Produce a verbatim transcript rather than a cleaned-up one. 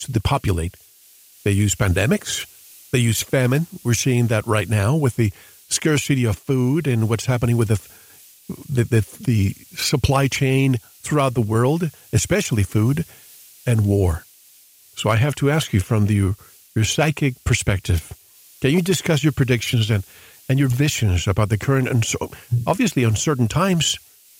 to depopulate. They use pandemics. They use famine. We're seeing that right now with the scarcity of food and what's happening with the the, the, the supply chain throughout the world, especially food, and war. So I have to ask you from the, your psychic perspective, can you discuss your predictions and, and your visions about the current, unso- obviously uncertain times